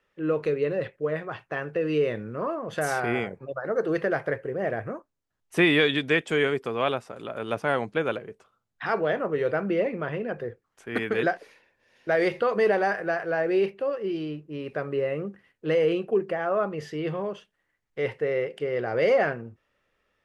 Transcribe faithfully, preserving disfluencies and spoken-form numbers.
lo que viene después bastante bien, ¿no? O sea, Sí, me imagino que tuviste las tres primeras, ¿no? sí, yo, yo- de hecho yo he visto toda la, sa- la, la saga completa, la he visto. Ah, bueno, pues yo también, imagínate. Sí, de, La, la he visto, mira, la, la- la he visto y, y también le he inculcado a mis hijos este, que la vean.